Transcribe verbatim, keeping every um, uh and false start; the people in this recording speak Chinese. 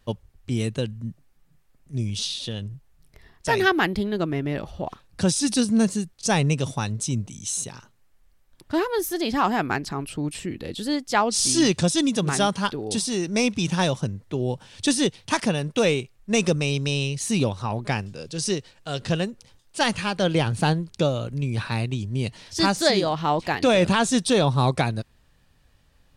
有别的女生，但他蛮听那个妹妹的话。可是就是那是在那个环境底下。可是他们私底下好像也蛮常出去的，就是交集是。可是你怎么知道他就是 maybe 他有很多，就是他可能对那个妹妹是有好感的，就是呃，可能在他的两三个女孩里面，是最有好感的，对，他是最有好感的。